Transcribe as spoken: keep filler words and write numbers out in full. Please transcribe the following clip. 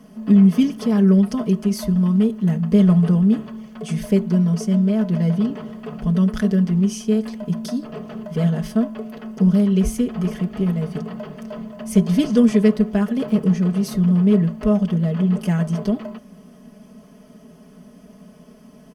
Une ville qui a longtemps été surnommée la Belle Endormie, du fait d'un ancien maire de la ville pendant près d'un demi-siècle et qui, vers la fin, aurait laissé décrépir la ville. Cette ville dont je vais te parler est aujourd'hui surnommée le port de la Lune Carditon.